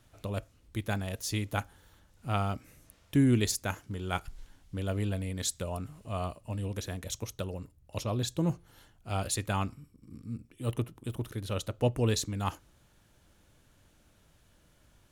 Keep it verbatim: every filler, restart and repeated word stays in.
ole pitäneet siitä ää, tyylistä, millä, millä Ville Niinistö on, ää, on julkiseen keskusteluun osallistunut. Ää, sitä on, jotkut, jotkut kritisoivat sitä populismina.